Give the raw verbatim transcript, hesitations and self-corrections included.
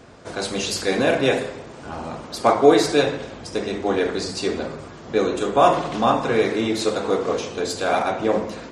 Космическая энергия, спокойствие из таких более позитивных, белый тюрбан, мантры и все такое прочее. То есть объем